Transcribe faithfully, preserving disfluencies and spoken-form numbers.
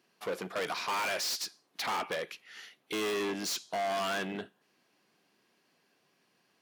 with, and probably the hottest topic, is on